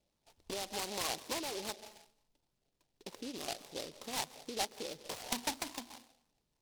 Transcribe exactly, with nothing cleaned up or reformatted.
We have one more. No, no, we have a few more actually. Yeah, see, that's here.